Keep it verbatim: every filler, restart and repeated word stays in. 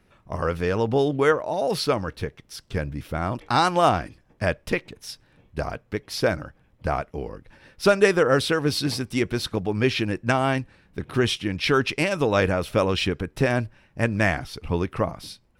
are available where all summer tickets can be found, online at tickets dot bic center dot org. Sunday, there are services at the Episcopal Mission at nine, the Christian Church and the Lighthouse Fellowship at ten, and Mass at Holy Cross